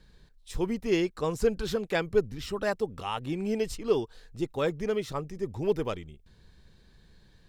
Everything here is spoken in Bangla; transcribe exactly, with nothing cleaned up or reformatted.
ছবিতে কনসেনট্রেশন ক্যাম্পের দৃশ্যটা এত গা ঘিনঘিনে ছিল যে কয়েকদিন আমি শান্তিতে ঘুমোতে পারিনি।